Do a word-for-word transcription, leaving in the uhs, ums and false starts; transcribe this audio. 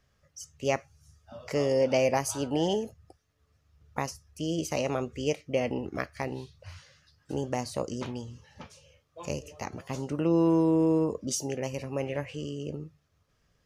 Setiap ke daerah sini pasti saya mampir dan makan mie bakso ini. Oke, kita makan dulu. Bismillahirrahmanirrahim.